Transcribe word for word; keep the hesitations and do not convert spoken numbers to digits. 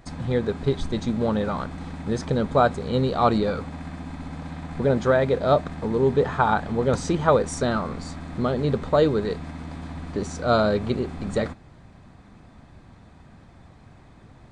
hear the pitch that you want it on. This can apply to any audio. We're going to drag it up a little bit high, and we're going to see how it sounds. You might need to play with it to uh, get it exactly.